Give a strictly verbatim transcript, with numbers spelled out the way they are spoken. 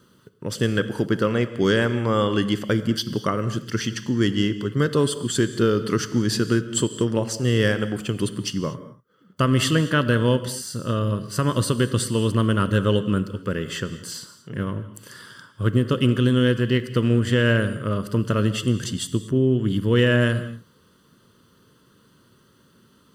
vlastně nepochopitelný pojem. Lidi v í té předpokládám, že trošičku vědí. Pojďme to zkusit trošku vysvětlit, co to vlastně je nebo v čem to spočívá. Ta myšlenka DevOps, sama o sobě to slovo znamená Development Operations. Jo. Hodně to inklinuje tedy k tomu, že v tom tradičním přístupu vývoje